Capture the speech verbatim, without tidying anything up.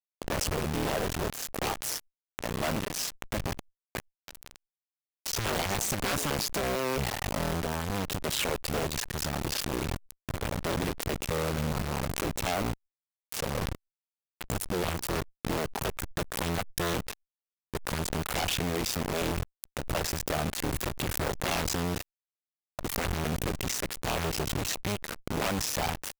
That's where the letters with squats and lunges. So that's the girlfriend story, and uh, I'm going to keep it short today just because obviously I've got a baby to take care of and I'm on free time. So let's move on to a real quick Bitcoin update. Bitcoin's been crashing recently. The price is down to fifty-four thousand four hundred fifty-six dollars as we speak. One sat